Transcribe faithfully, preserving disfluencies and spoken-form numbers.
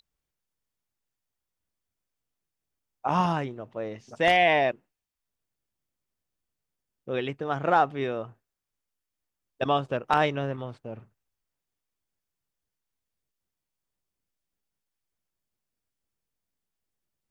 Ay, no puede ser. Lo que leíste más rápido. The Monster. Ay, no es The Monster.